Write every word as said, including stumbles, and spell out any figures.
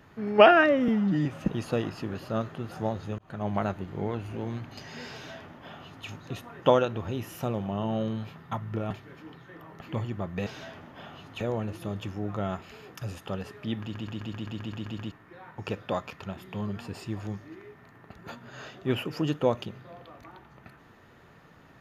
Mas é isso aí, Silvio Santos. Vamos ver um canal maravilhoso. História do Rei Salomão, Abra, Torre de Babel. Olha só, divulga as histórias bíblicas, o que é toque, transtorno obsessivo. Eu sofro de toque.